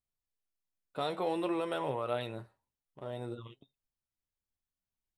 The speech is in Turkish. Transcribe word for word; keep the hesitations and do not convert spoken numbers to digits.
Kanka Onur'la Memo var aynı. Aynı devam.